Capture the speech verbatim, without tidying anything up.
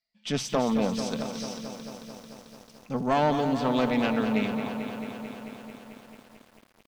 Just don't miss it. The Romans are living underneath.